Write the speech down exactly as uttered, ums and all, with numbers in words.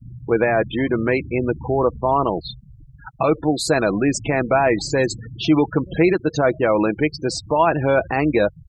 with our due to meet in the quarterfinals. Opal Centre Liz Cambage says she will compete at the Tokyo Olympics despite her anger